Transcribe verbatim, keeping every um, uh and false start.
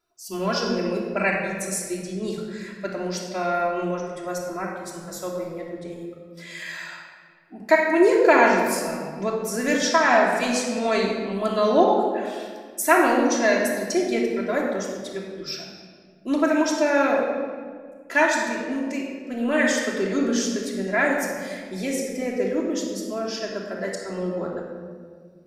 Сможем ли мы пробиться среди них, потому что, ну, может быть, у вас на маркетинг особо и нету денег. Как мне кажется, вот завершая весь мой монолог, самая лучшая стратегия – это продавать то, что тебе по душе. Ну, потому что каждый, ну, ты понимаешь, что ты любишь, что тебе нравится. И если ты это любишь, ты сможешь это продать кому угодно.